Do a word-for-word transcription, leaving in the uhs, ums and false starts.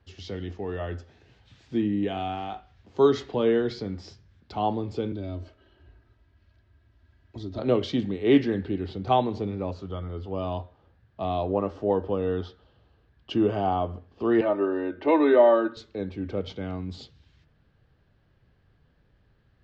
for seventy-four yards. The uh, first player since Tomlinson have was it no excuse me Adrian Peterson. Tomlinson had also done it as well. Uh, one of four players to have three hundred total yards and two touchdowns